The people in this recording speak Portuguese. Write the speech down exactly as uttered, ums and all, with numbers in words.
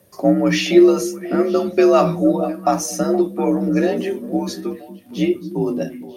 com mochilas andam pela rua passando por um grande busto de Buda.